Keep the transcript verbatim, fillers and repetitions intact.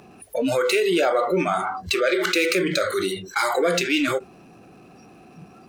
Omu hoteri ya Baguma tibari kuteeka ebitakuri ahakuba tibiineho